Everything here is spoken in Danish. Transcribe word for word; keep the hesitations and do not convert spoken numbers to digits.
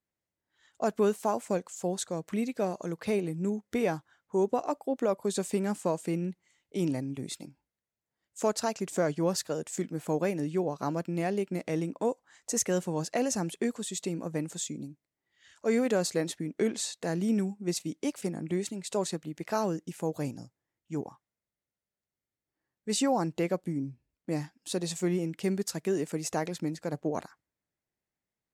Og at både fagfolk, forskere, politikere og lokale nu beder, håber og grubler og krydser fingre for at finde en eller anden løsning. Fortrækkeligt før jordskredet fyldt med forurenet jord rammer den nærliggende Alling Å til skade for vores allesammens økosystem og vandforsyning. Og i øvrigt også landsbyen Øls, der lige nu, hvis vi ikke finder en løsning, står til at blive begravet i forurenet jord. Hvis jorden dækker byen, ja, så er det selvfølgelig en kæmpe tragedie for de stakkels mennesker, der bor der.